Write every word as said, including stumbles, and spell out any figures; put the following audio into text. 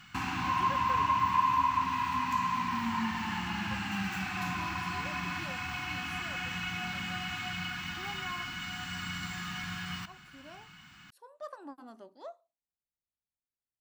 어, 그래? 손바닥만 하다고?